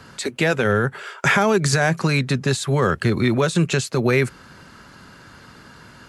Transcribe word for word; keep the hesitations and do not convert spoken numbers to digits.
together. How exactly did this work? It, it wasn't just the wave.